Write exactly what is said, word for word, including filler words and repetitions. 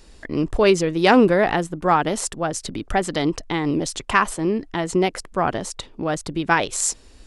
Poyser the younger, as the broadest, was to be president, and Mister Casson, as next broadest, was to be vice.